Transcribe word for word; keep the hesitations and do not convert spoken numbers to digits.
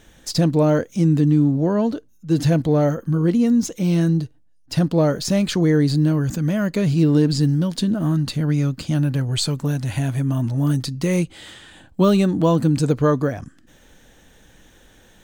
Templar in the New World, the Templar Meridians, and Templar Sanctuaries in North America. He lives in Milton, Ontario, Canada. We're so glad to have him on the line today. William, welcome to the program.